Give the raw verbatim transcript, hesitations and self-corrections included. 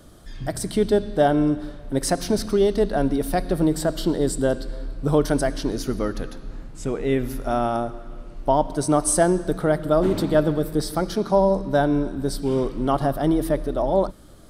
executed, then an exception is created, and the effect of an exception is that the whole transaction is reverted. So if uh, Bob does not send the correct value together with this function call, then this will not have any effect at all.